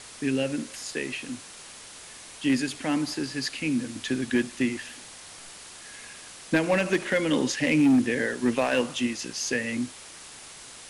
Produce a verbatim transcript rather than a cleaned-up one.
The eleventh station. Jesus promises his kingdom to the good thief. Now one of the criminals hanging there reviled Jesus, saying,